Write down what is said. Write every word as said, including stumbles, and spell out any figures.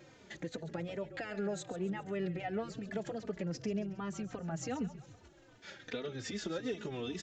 Nuestro compañero Carlos Colina vuelve a los micrófonos porque nos tiene más información. Claro que sí, Soraya, y como lo dice